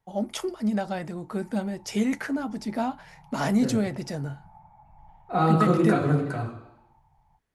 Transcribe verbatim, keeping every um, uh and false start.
엄청 많이 나가야 되고, 그 다음에 제일 큰 아버지가 많이 네. 줘야 되잖아. 아, 근데 그러니까, 밑에, 그러니까.